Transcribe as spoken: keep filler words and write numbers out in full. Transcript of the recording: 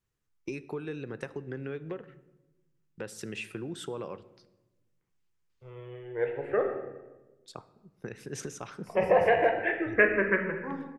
ايه كل اللي ما تاخد منه يكبر بس مش فلوس ولا ارض؟ مم، الحفرة. صح. صح.